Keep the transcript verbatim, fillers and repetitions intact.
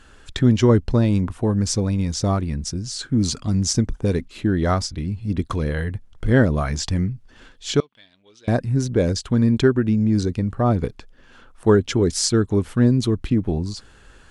to enjoy playing before miscellaneous audiences whose unsympathetic curiosity, he declared, paralyzed him. Chopin was at his best when interpreting music in private, for a choice circle of friends or pupils.